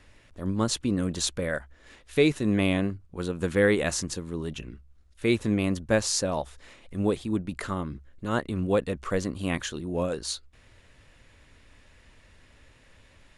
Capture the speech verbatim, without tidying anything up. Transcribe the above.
There must be no despair. Faith in man was of the very essence of religion. Faith in man's best self, in what he would become, not in what at present he actually was.